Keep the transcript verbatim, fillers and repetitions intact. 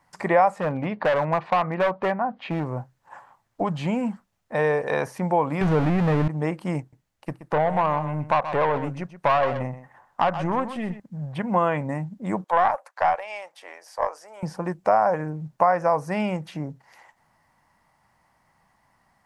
criassem ali, cara, uma família alternativa. O Jim é, é, simboliza ali, né? Ele meio que, que toma um papel ali de pai, né? A Judy de mãe, né? E o Plato, carente, sozinho, solitário, pais ausente.